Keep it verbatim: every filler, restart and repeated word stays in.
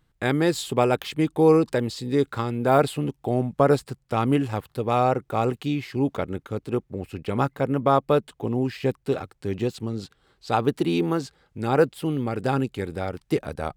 M S سُبالکشمی کوٚر تٔمۍ سٕنٛدِ خانٛدار سُنٛد قوم پرست تامل ہفتہٕ وار کالکی شروٗع کرنہٕ خٲطرٕ پونٛسہٕ جمع کرنہٕ باپتھ کنۄہ شیتھ اکتأجی ہَس منٛز ساوتری منٛز نارد سُنٛد مردانہٕ کِردار تہِ ادا۔